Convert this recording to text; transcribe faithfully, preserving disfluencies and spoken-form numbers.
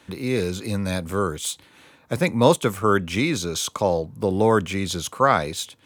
is in that verse. I think most have heard Jesus called the Lord Jesus Christ,